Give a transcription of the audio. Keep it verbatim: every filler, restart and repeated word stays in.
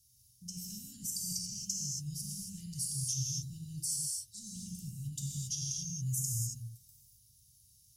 Die Firma ist Mitglied im Börsenverein des Deutschen Buchhandels sowie im Verband Deutscher Tonmeister.